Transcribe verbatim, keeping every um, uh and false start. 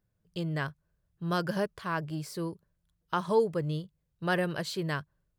ꯏꯟꯅ ꯃꯒꯙ ꯊꯥꯒꯤꯁꯨ ꯑꯍꯧꯕꯅꯤ ꯃꯔꯝ ꯑꯁꯤꯅ